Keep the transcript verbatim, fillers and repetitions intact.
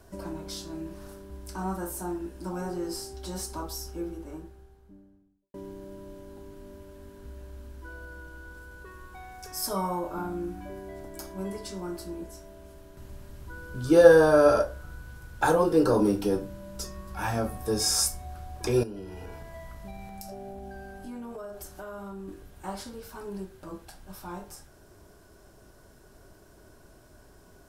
connection. I know that some the way that just just stops everything. So, um, when did you want to meet? Yeah, I don't think I'll make it. I have this thing. You know what? Um, I actually finally booked a fight.